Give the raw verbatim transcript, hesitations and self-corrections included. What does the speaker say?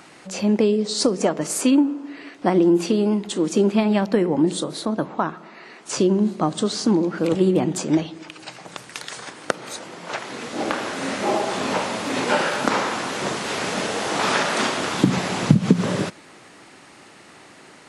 谦卑受教的心，来聆听主今天要对我们所说的话。请宝珠师母和丽良姐妹。